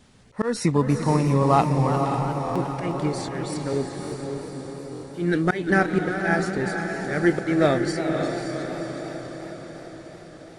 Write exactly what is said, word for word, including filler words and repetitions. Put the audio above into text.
Percy will be pulling you a lot more. Oh, thank you, Sir Snow. He might not be the fastest, but everybody loves.